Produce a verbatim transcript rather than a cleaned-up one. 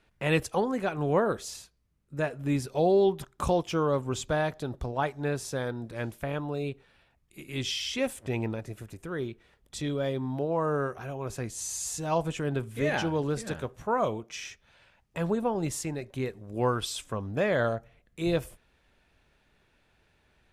And it's only gotten worse. That these old culture of respect and politeness and, and family is shifting in nineteen fifty-three to a more, I don't want to say selfish or individualistic yeah, yeah. approach. And we've only seen it get worse from there. If